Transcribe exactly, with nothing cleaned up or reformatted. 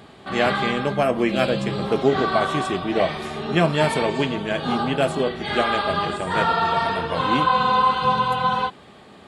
ဘုရားခင်လုံးပါဝေငါတဲ့ချိန်မှာတဘိုးကိုပါရှိစေပြီးတော့မြောက်များဆိုတော့ဝိညာဉ်များဤမိသားစုအဖြစ်ပြောင်းလဲပါတဲ့အကြောင်းနဲ့တူတယ်အနာပါပြီ